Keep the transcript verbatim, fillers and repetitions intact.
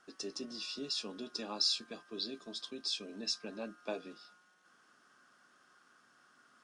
Était édifié sur deux terrasses superposées construites sur une esplanade pavée.